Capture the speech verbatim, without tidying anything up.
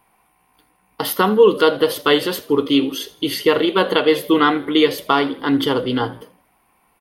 Està envoltat d'espais esportius i s'hi arriba a través d'un ampli espai enjardinat.